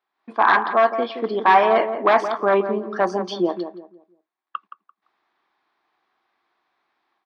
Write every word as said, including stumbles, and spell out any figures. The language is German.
verantwortlich für die Reihe West Craven präsentiert.